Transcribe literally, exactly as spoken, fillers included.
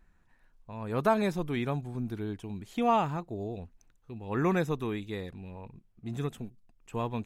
어, 여당에서도 이런 부분들을 좀 희화하고 뭐 언론에서도 이게 뭐 민주노총 조합원